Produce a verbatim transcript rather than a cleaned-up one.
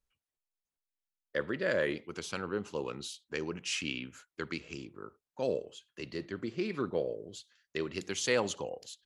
Every day with a center of influence, they would achieve their behavior goals. They did their behavior goals, they would hit their sales goals.